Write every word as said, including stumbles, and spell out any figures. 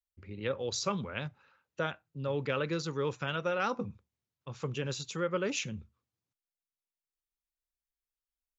Wikipedia or somewhere that Noel Gallagher's a real fan of that album, of From Genesis to Revelation.